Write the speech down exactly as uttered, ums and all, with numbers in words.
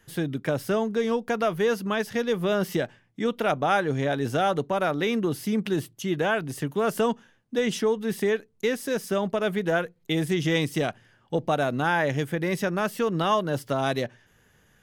Sua educação ganhou cada vez mais relevância e o trabalho realizado para além do simples tirar de circulação deixou de ser exceção para virar exigência. O Paraná é referência nacional nesta área.